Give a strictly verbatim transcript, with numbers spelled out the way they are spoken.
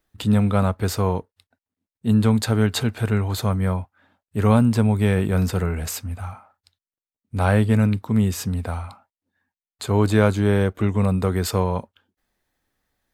기념관 앞에서 인종차별 철폐를 호소하며 이러한 제목의 연설을 했습니다. 나에게는 꿈이 있습니다. 조지아주의 붉은 언덕에서